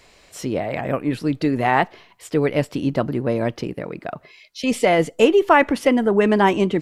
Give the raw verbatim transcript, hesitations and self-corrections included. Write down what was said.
C A. I don't usually do that. Stewart, S T E W A R T. There we go. She says, eighty-five percent of the women I interviewed